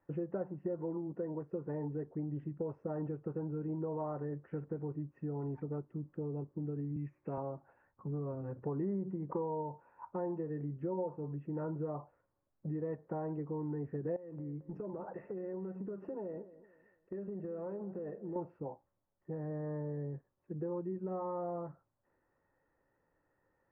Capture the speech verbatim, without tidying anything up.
la società si sia evoluta in questo senso e quindi si possa in certo senso rinnovare certe posizioni, soprattutto dal punto di vista come, politico, anche religioso, vicinanza diretta anche con i fedeli. Insomma, è una situazione che io sinceramente non so. Eh, se devo dirla